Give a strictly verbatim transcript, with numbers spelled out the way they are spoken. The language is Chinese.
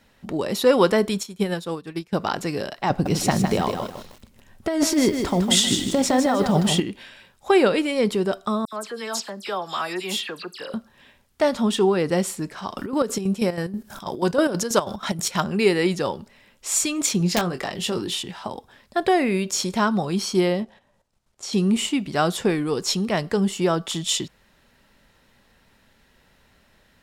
怖欸，所以我在第七天的时候我就立刻把这个 app 给删掉了。但是同时在删掉的同时会有一点点觉得啊、嗯，真的要删掉吗？有点舍不得。但同时我也在思考，如果今天好我都有这种很强烈的一种心情上的感受的时候，那对于其他某一些情绪比较脆弱、情感更需要支持